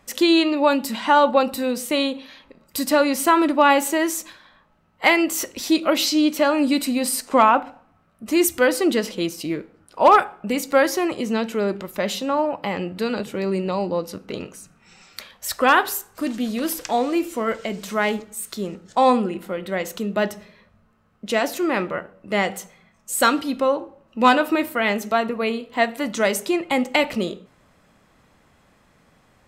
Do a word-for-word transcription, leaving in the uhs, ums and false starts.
skin, want to help, want to say, to tell you some advices, and he or she telling you to use scrub, this person just hates you. Or this person is not really professional and do not really know lots of things. Scrubs could be used only for a dry skin, only for a dry skin, but just remember that some people, one of my friends, by the way, have the dry skin and acne.